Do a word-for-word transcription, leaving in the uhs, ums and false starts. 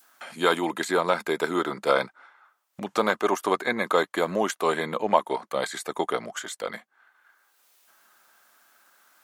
ja julkisia lähteitä hyödyntäen, mutta ne perustuvat ennen kaikkea muistoihin omakohtaisista kokemuksistani.